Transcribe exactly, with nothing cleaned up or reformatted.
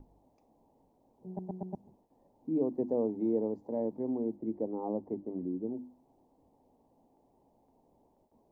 И от этого веера выстраиваю прямые три канала к этим людям.